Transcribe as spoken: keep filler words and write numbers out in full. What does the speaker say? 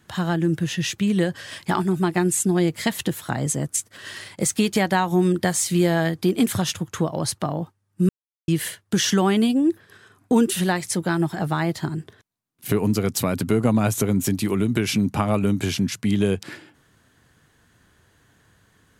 Paralympische Spiele ja auch nochmal ganz neue Kräfte freisetzt. Es geht ja darum, dass wir den Infrastrukturausbau massiv beschleunigen und vielleicht sogar noch erweitern. Für unsere zweite Bürgermeisterin sind die Olympischen, Paralympischen Spiele